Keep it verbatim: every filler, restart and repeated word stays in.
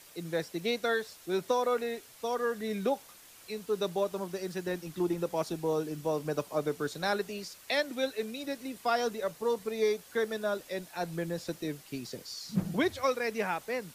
investigators will thoroughly, thoroughly look into the bottom of the incident, including the possible involvement of other personalities, and will immediately file the appropriate criminal and administrative cases, which already happened.